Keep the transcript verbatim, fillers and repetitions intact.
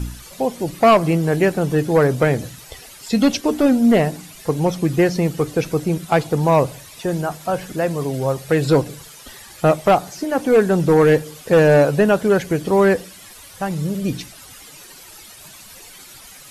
Ose Pavlin në letrën drejtuar Hebrejve. Si do të shpëtojmë ne, për të mos kujdesemi për këtë shpëtim aq të madh që na është lajmëruar prej Zotit. Pra, si natyra lëndore dhe natyra shpirtërore ka një ligj.